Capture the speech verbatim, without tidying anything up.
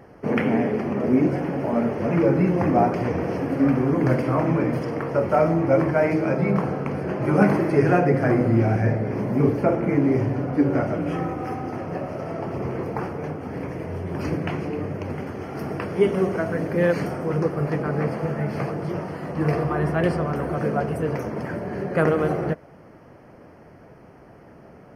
और बड़ी अजीब सी बात है, इन दोनों घटनाओं में सत्तारूढ़ दल का एक अजीब विभत्स चेहरा दिखाई दिया है, जो सबके लिए चिंता का विषय है। ये तो उत्तराखंड के पूर्व मंत्री कांग्रेस के रमेश सावंत जी, जिन्होंने हमारे सारे सवालों का विभागी से जवाब दिया। कैमरामैन